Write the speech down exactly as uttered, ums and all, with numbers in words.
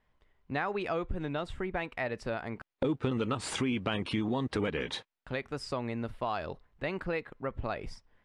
Now we open the N U S three Bank editor and open the N U S three Bank you want to edit. Click the song in the file, then click Replace.